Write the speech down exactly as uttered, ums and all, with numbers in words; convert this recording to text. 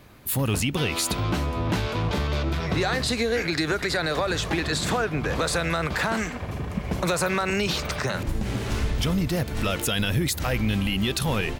bevor du sie brichst. Die einzige Regel, die wirklich eine Rolle spielt, ist folgende. Was ein Mann kann und was ein Mann nicht kann. Johnny Depp bleibt seiner höchsteigenen Linie treu